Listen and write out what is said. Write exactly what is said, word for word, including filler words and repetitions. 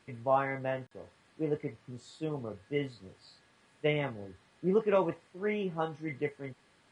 environmental. We look at consumer, business, family. We look at over three hundred different